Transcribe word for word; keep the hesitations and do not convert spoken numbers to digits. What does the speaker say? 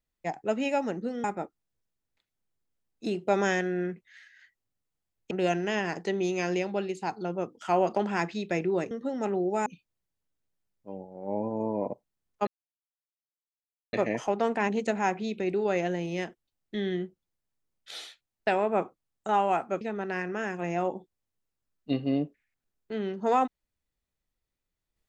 อะแล้วพี่ก็เหมือนเพิ่งมาแบบอีกประมาณเดือนหน้าจะมีงานเลี้ยงบริษัทแล้วแบบเขาอะต้องพาพี่ไปด้วยเพิ่งมารู้ว่าอ๋อแบบเขาต้องการที่จะพาพี่ไปด้วยอะไรเงี้ยอืม แต่ว่าแบบเราอะแบบกันมานานมากแล้ว อือฮึอืมเพราะว่า